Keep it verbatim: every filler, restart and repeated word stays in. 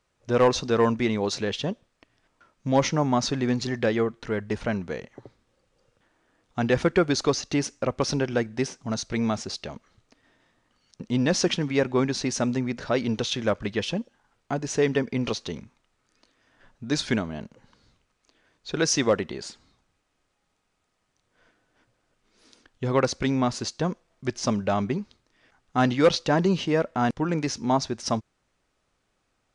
There also there won't be any oscillation. Motion of mass will eventually die out through a different way. And the effect of viscosity is represented like this on a spring mass system. In next section we are going to see something with high industrial application, at the same time interesting. This phenomenon. So let's see what it is. You have got a spring mass system with some damping, and you are standing here and pulling this mass with some